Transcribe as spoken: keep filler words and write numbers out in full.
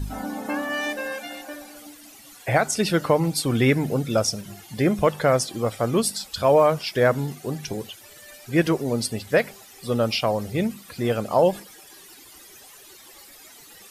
Herzlich willkommen zu Leben und Lassen, dem Podcast über Verlust, Trauer, Sterben und Tod. Wir ducken uns nicht weg, sondern schauen hin, klären auf